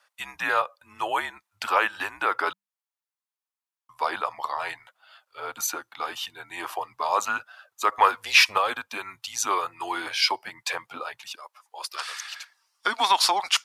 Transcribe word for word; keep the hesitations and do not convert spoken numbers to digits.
in der neuen Dreiländergalerie Weil am Rhein. Äh, das ist ja gleich in der Nähe von Basel. Sag mal, wie schneidet denn dieser neue Shopping-Tempel eigentlich ab, aus deiner Sicht? Ich muss auch sagen,